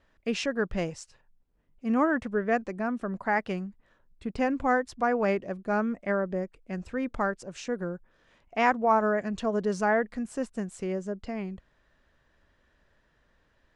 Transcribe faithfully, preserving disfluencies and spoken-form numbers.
A sugar paste. In order to prevent the gum from cracking, to ten parts by weight of gum arabic and three parts of sugar, add water until the desired consistency is obtained.